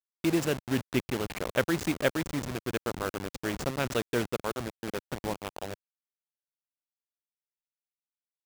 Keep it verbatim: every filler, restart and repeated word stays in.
it is a ridiculous show. Every se- every season is a different murder mystery. Sometimes like there's the murder mystery that's been going on all